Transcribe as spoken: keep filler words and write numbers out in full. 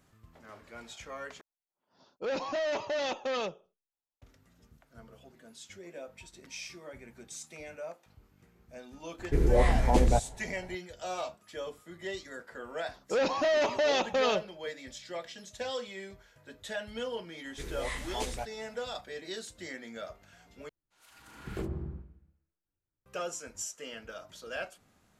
Now the gun's charged. And I'm going to hold the gun straight up just to ensure I get a good stand up. And look at that, standing up. Joe Fugate, you're correct. You hold the gun the way the instructions tell you. The ten millimeter stuff will stand up. It is standing up. When it doesn't stand up. So that's